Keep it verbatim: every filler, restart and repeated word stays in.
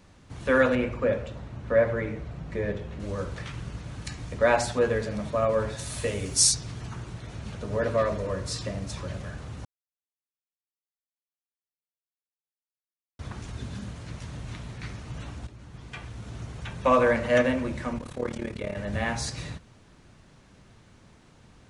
thoroughly equipped for every good work. The grass withers and the flower fades, but the word of our Lord stands forever. Father in heaven, we come before you again and ask